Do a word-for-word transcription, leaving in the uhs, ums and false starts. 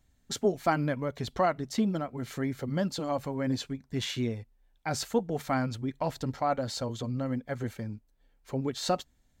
Sport Fan Network is proudly teaming up with Free for Mental Health Awareness Week this year. As football fans, we often pride ourselves on knowing everything, from which substance